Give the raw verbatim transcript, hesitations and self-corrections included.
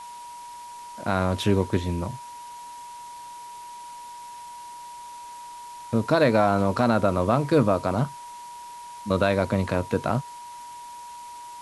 あの、中国人の。彼があの、カナダのバンクーバーかなの大学に通ってた。